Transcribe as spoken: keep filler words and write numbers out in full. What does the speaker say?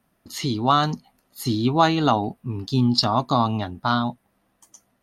荃灣紫葳路唔見左個銀包